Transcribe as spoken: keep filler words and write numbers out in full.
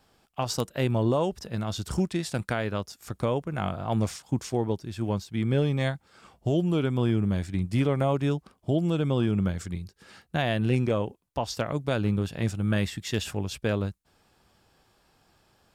Als dat eenmaal loopt en als het goed is, dan kan je dat verkopen. Nou, een ander goed voorbeeld is Who Wants to be a Millionaire. Honderden miljoenen mee verdiend. Deal or No Deal, honderden miljoenen mee verdiend. Nou ja, en Lingo past daar ook bij. Lingo is een van de meest succesvolle spellen